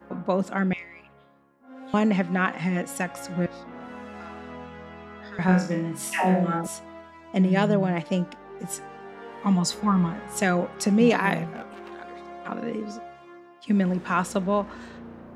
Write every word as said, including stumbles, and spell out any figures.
both are married. One have not had sex with her husband in seven months, and the other one, I think it's almost four months. So to me, I don't understand how that is humanly possible.